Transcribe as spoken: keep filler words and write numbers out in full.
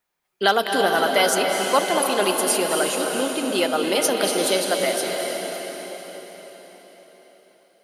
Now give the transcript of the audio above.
La lectura de la tesi porta a la finalització de l'ajut l'últim dia del mes en què es llegeix la tesi.